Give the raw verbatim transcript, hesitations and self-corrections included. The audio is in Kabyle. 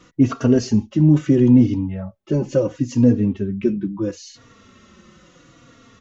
يتقلاسن تيموفيرين igenni, tansa ɣef i ttnadint deg at deg wass.